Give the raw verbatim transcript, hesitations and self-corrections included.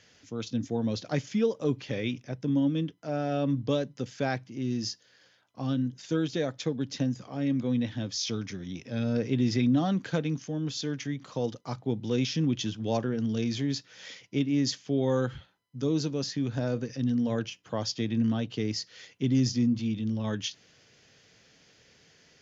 first and foremost. I feel okay at the moment, um, but the fact is, on Thursday, October tenth, I am going to have surgery. Uh, it is a non-cutting form of surgery called aquablation, which is water and lasers. It is for those of us who have an enlarged prostate, and in my case, it is indeed enlarged.